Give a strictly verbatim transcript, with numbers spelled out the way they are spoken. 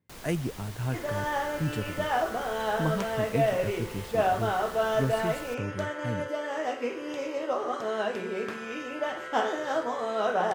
ꯑꯩꯒꯤ ꯑꯥꯙꯥꯔ ꯀꯥꯔꯗ ꯄꯤꯗ꯭ꯔꯕꯗꯤ ꯃꯍꯥꯛꯅ ꯑꯩꯒꯤ ꯑꯦꯄ꯭ꯂꯤꯀꯦꯁꯟ ꯑꯗꯨ ꯄ꯭ꯔꯣꯁꯦꯁ ꯇꯧꯔꯣꯏ ꯍꯥꯏꯅ